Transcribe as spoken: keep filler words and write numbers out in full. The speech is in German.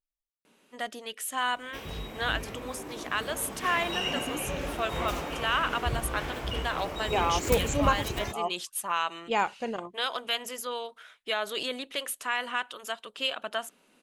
Da die nix haben, ne? Also, du musst nicht alles teilen, das ist vollkommen klar, aber lass andere Kinder auch mal Ja, so mitspielen, so vor mache ich allem, das wenn sie auch. nichts haben, Ja, genau. ne? Und wenn sie so ja, so ihr Lieblingsteil hat und sagt: „Okay, aber das